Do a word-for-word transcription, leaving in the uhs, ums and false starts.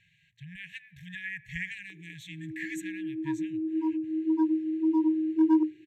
정말 한 분야의 대가라고 할 수 있는 그 사람 앞에서